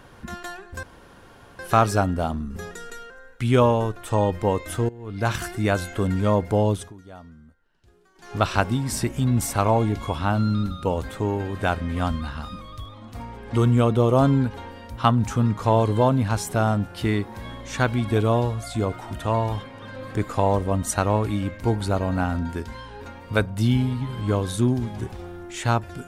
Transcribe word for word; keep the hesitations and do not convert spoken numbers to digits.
فرزندم بیا تا با تو لختی از دنیا بازگویم و حدیث این سرای کهن با تو در میان نهم. دنیاداران همچون کاروانی هستند که شبی دراز یا کوتاه به کاروان سرایی بگذرانند و دیر یا زود شب